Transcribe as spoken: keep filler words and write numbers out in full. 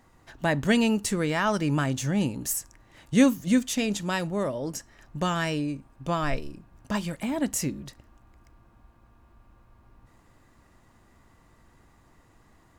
by bringing to reality my dreams. You've you've changed my world by by by your attitude.